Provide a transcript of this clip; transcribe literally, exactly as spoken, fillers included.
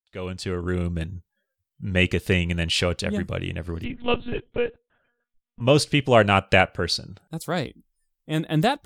go into a room and make a thing and then show it to everybody, yeah. and everybody loves it. But most people are not that person. That's right. And and that